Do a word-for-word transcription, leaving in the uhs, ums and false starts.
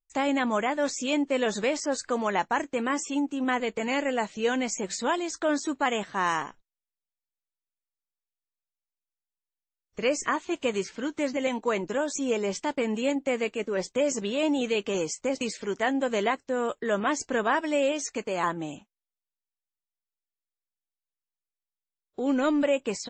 está enamorado siente los besos como la parte más íntima de tener relaciones sexuales con su pareja. tres. Hace que disfrutes del encuentro. Si él está pendiente de que tú estés bien y de que estés disfrutando del acto, lo más probable es que te ame. Un hombre que